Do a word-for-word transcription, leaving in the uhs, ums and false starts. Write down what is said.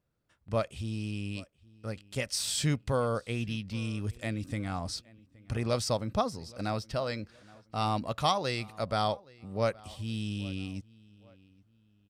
but he like gets super A D D with anything else. But he loves solving puzzles. And I was telling um, a colleague about what he